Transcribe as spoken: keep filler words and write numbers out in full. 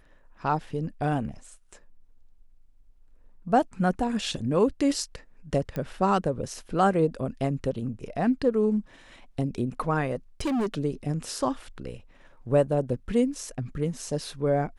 half in earnest. But Natasha noticed that her father was flurried on entering the anteroom and inquired timidly and softly whether the prince and princess were